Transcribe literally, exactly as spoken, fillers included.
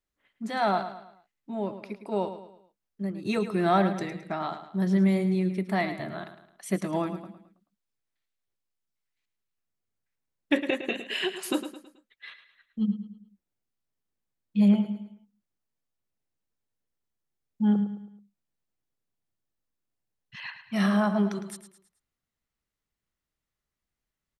じゃあ、もう結構、何、意欲のあるというか、真面目に受けたいみたいな生徒が多いの。うん。えー、うん。いやー、ほんと、